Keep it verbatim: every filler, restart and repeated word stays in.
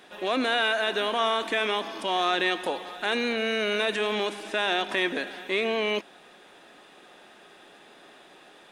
وما أدراك ما الطارق النجم الثاقب إن